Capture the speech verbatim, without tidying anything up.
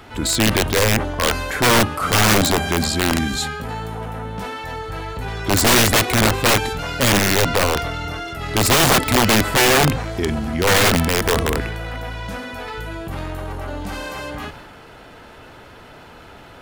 to see today are true crimes of disease. Disease that can affect any adult. Disease that can be found in your neighborhood.